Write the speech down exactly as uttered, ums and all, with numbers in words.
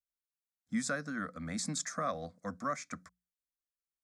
Use either a mason's trowel or brush to